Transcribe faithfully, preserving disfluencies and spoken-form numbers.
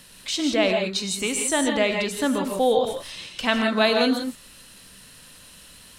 Election Day, which is this Saturday, December fourth, Cameron Whalen's